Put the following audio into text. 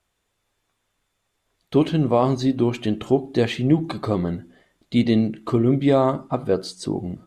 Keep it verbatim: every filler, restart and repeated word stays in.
Dorthin waren sie durch den Druck der Chinook gekommen, die den Columbia abwärts zogen.